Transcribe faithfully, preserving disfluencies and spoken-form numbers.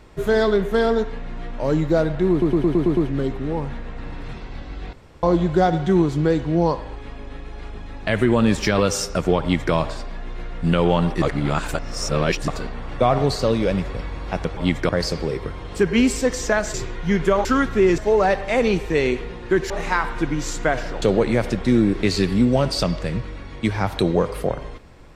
Failing, failing, all you gotta do is push, push, push, push, make one. All you gotta do is make one. Everyone is jealous of what you've got. No one is selected. God will sell you anything at the you've got price of labor. To be successful, you don't. Truth is, full at anything, you have to be special. So what you have to do is, if you want something, you have to work for it.